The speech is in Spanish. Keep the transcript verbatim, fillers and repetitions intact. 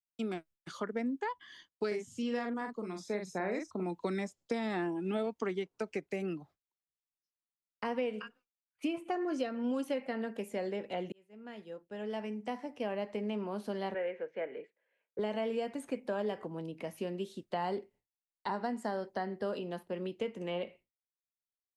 mi mejor venta, pues sí darme a conocer, ¿sabes? Como con este nuevo proyecto que tengo. A ver, sí estamos ya muy cercano que sea el, de, el diez de mayo, pero la ventaja que ahora tenemos son las redes sociales. La realidad es que toda la comunicación digital ha avanzado tanto y nos permite tener